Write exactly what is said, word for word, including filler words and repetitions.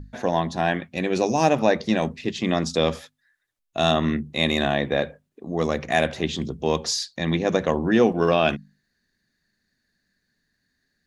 for a long time. And it was a lot of like, you know, pitching on stuff, um, Annie and I, that were like adaptations of books. And we had like a real run